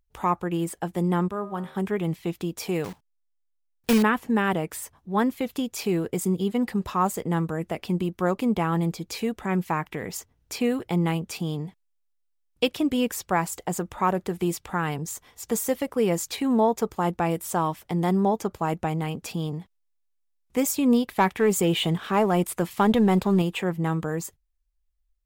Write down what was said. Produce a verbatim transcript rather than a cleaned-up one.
properties of the number one hundred fifty-two. In mathematics, one hundred fifty-two is an even composite number that can be broken down into two prime factors, two and nineteen. It can be expressed as a product of these primes, specifically as two multiplied by itself and then multiplied by nineteen. This unique factorization highlights the fundamental nature of numbers